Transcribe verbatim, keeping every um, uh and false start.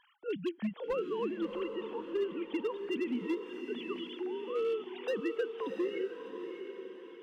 Depuis trois ans, les autorités françaises du Quai d'Orsay et l'Élysée assurent son euh, faible état de santé.